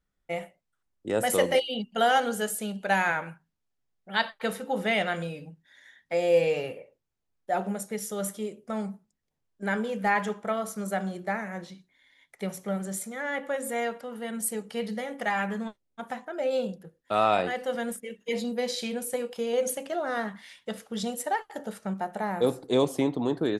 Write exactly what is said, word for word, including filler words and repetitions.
É. E a Mas você sua? tem planos assim para. Ah, porque eu fico vendo, amigo, é, algumas pessoas que estão na minha idade ou próximos à minha idade, que tem uns planos assim, ai, pois é, eu tô vendo não sei o que de dar entrada num apartamento. Ai, Ai, tô vendo não sei o que de investir, não sei o que, não sei o que lá. Eu fico, gente, será que eu tô ficando para eu, trás? eu sinto muito isso.